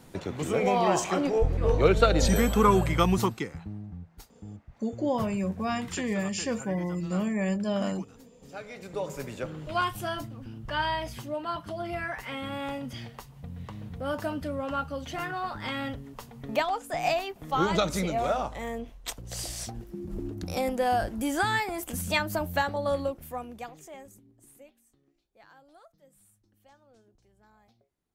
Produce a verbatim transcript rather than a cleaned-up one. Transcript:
무슨 공부를 시켰고? 열 살인데. 집에 돌아오기가 무섭게. 不过有关智源是否能人的 자기 주도 학습이죠. What's up, guys? Romakul here, and welcome to Romakul channel and Galaxy A five. 동영상 찍는 거야? And and the design is the Samsung family look from Galaxy S six. Yeah, I love this family look design.